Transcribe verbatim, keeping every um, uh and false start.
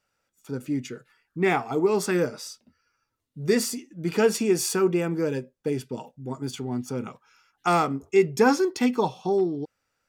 for the future. Now, I will say this. This because he is so damn good at baseball, Mister Juan Soto, um, it doesn't take a whole lot